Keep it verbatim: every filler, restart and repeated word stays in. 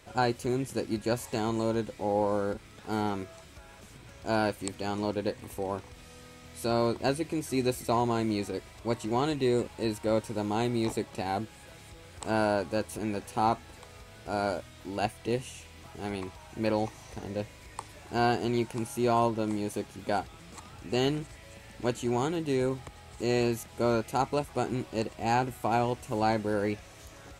iTunes that you just downloaded, or um, uh, if you've downloaded it before. So, as you can see, this is all my music. What you want to do is go to the My Music tab, uh, that's in the top uh, leftish, I mean, middle, kinda, uh, and you can see all the music you got. Then, what you want to do is go to the top left button and add file to library,